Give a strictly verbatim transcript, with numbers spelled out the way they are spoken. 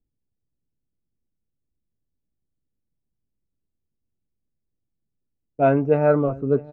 Bence her masada